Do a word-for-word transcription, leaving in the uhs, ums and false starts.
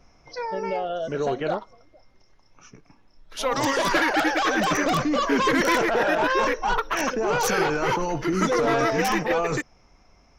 And, uh, middle again? Kör du? Jag ser det, jag får pizza.